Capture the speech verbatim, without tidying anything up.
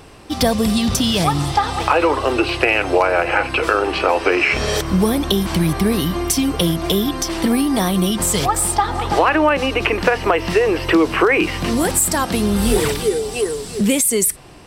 W T N. I don't understand why I have to earn salvation. one eight three three, two eight eight, three nine eight six. What's stopping? Why do I need to confess my sins to a priest? What's stopping you? you, you, you. This is